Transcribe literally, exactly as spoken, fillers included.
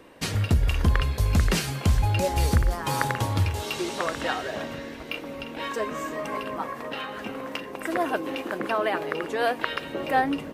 体验一下鼻头角的真实美貌，真的很很漂亮哎、欸！我觉得跟